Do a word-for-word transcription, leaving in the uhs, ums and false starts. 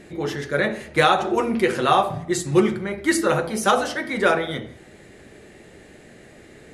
कोशिश करें कि आज उनके खिलाफ इस मुल्क में किस तरह की साजिशें की जा रही हैं।